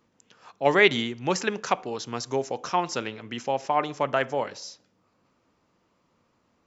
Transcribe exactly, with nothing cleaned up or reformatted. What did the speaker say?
Already, Muslim couples must go for counselling before filing for divorce.